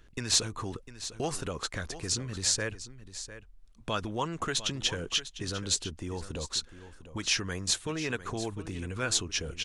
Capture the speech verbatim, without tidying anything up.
In the so-called Orthodox Catechism it is said, "By the one Christian Church is understood the Orthodox, which remains fully in accord with the Universal Church,